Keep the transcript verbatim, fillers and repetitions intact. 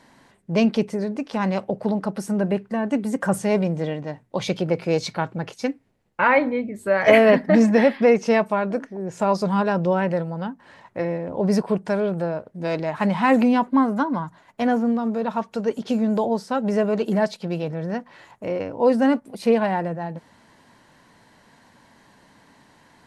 Denk getirirdik yani okulun kapısında beklerdi bizi kasaya bindirirdi o şekilde köye çıkartmak için. Ay ne güzel. Evet biz de hep böyle şey yapardık. Ee, Sağ olsun hala dua ederim ona. Ee, o bizi kurtarırdı böyle. Hani her gün yapmazdı ama en azından böyle haftada iki günde olsa bize böyle ilaç gibi gelirdi. Ee, o yüzden hep şeyi hayal ederdim.